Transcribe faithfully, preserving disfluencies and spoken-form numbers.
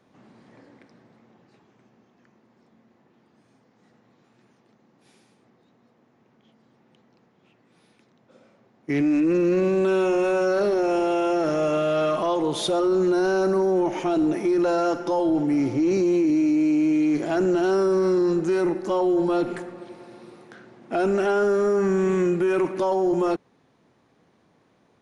إنا أرسلنا نوحا إلى قومه أن أنذر قومك أن أنذر قومك